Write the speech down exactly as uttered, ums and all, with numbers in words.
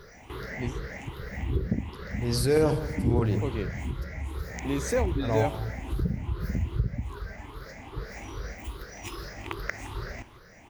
Les, les heures volées. Ok. Les heures ou les Alors, heures?